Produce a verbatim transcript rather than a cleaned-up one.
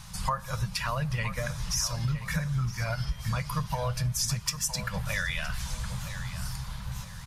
Part of the Talladega-Salucamuga Micropolitan Statistical Area.